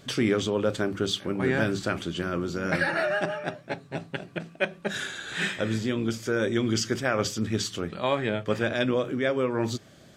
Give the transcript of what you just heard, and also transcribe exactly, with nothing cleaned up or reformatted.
Three years old that time, Chris, when oh, the yeah. band started. Yeah, I was. Uh, I was the youngest uh, youngest guitarist in history. Oh yeah. But uh, anyway, yeah, we were around